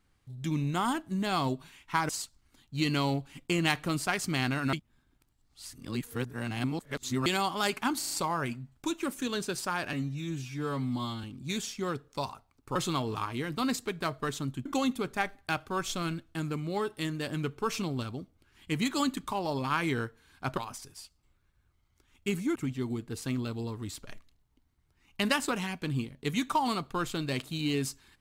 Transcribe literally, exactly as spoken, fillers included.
do not know how to, you know, in a concise manner. And I further and I'm, you know, like, I'm sorry. Put your feelings aside and use your mind. Use your thought. Personal liar. Don't expect that person to. You're going to attack a person in the more in the in the personal level. If you're going to call a liar a process, if you treat you with the same level of respect, and that's what happened here. If you're calling a person that he is